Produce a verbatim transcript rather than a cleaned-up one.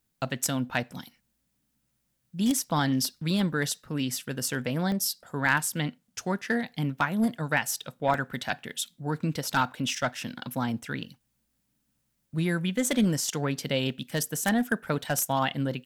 of its own pipeline. These funds reimbursed police for the surveillance, harassment, torture, and violent arrest of water protectors working to stop construction of Line three. We are revisiting this story today because the Center for Protest Law and Litigation